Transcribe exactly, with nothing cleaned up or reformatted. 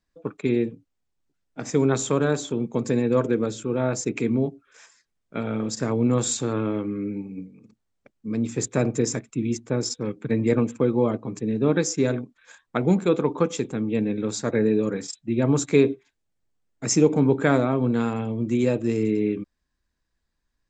porque hace unas horas un contenedor de basura se quemó. Uh, o sea, unos um, manifestantes, activistas uh, prendieron fuego a contenedores y al, algún que otro coche también en los alrededores. Digamos que ha sido convocada una, un día de